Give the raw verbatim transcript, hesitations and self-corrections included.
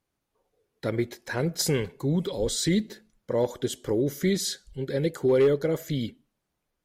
Damit Tanzen gut aussieht, braucht es Profis und eine Choreografie.